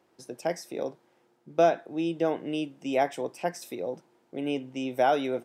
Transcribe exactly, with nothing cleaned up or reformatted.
is the text field, but we don't need the actual text field. We need the value of